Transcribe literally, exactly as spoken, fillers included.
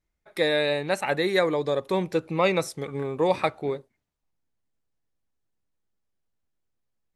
آه، ناس عادية ولو ضربتهم تتماينس من روحك و...